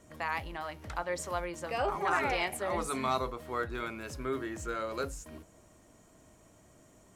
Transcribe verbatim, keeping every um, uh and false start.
that, you know, like other celebrities of non-dancers. I was a model before doing this movie, so let's